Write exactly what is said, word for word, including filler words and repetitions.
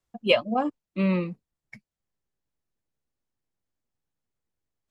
Hấp dẫn quá. Ừ.